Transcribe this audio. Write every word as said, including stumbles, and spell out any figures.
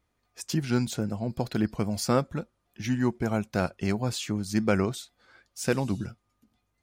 Steve Johnson remporte l'épreuve en simple, Julio Peralta et Horacio Zeballos celle en double.